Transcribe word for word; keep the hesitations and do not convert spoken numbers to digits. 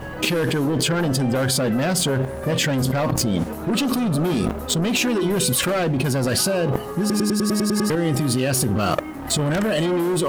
character will turn into the Darkside Master that trains Palpatine, which includes me. So make sure that you're subscribed because, as I said, this is very enthusiastic about. So whenever any news